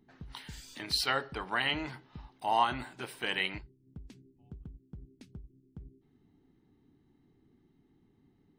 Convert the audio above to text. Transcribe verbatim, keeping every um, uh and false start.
Insert the ring on the fitting.